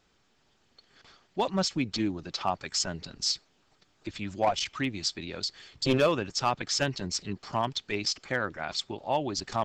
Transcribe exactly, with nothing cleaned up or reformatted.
What must we do with a topic sentence? If you've watched previous videos, do you know that a topic sentence in prompt-based paragraphs will always accompany